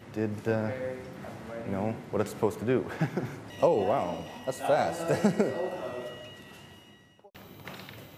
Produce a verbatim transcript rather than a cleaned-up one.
did, uh, you know, what it's supposed to do. Oh, wow, that's fast.